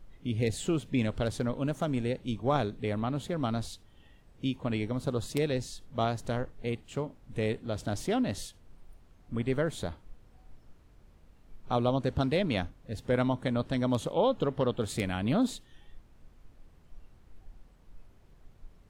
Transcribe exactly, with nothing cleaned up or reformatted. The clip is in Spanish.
Y Jesús vino para hacernos una familia igual de hermanos y hermanas. Y cuando lleguemos a los cielos va a estar hecho de las naciones. Muy diversa. Hablamos de pandemia. Esperamos que no tengamos otro por otros cien años.